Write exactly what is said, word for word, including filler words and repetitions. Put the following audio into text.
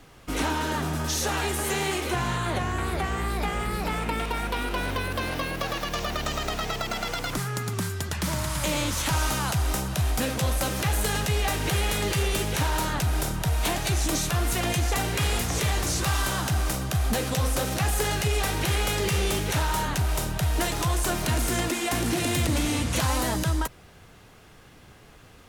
Ich hab ne große Fresse wie ein Pelikan. Hätt ich einen Schwanz, wär ich ein Mädchenschwarm. Ne große Fresse wie ein Pelikan. Ne große Fresse wie ein Pelikan.